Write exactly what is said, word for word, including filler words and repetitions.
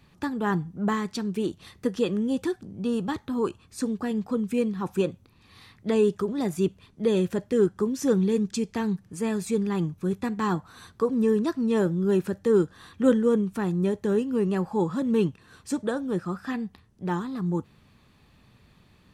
tăng đoàn ba trăm vị thực hiện nghi thức đi bát hội xung quanh khuôn viên học viện. Đây cũng là dịp để Phật tử cúng dường lên chư Tăng gieo duyên lành với Tam Bảo, cũng như nhắc nhở người Phật tử luôn luôn phải nhớ tới người nghèo khổ hơn mình, giúp đỡ người khó khăn, đó là một.